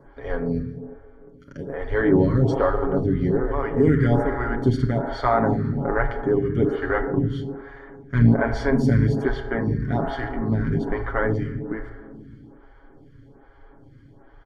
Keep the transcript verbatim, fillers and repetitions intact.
And And, and here you are, start of another year. Well, a year ago, I think we were just about to sign a, a record deal with Blipsy Records, and and since then it's just been absolutely mad. It's been crazy. We've